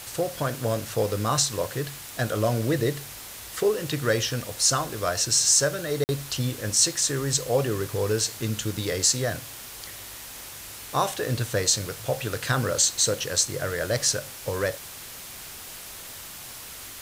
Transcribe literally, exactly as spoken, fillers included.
four point one for the master lock-it, and along with it, full integration of Sound Devices seven eighty-eight T and six series audio recorders into the A C N. After interfacing with popular cameras such as the Arri Alexa or Red